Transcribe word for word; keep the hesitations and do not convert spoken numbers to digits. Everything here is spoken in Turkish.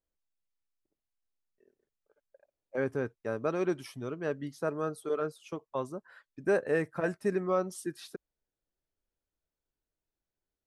Evet, evet, yani ben öyle düşünüyorum. Yani bilgisayar mühendisi öğrencisi çok fazla. Bir de e, kaliteli mühendis yetiştirmek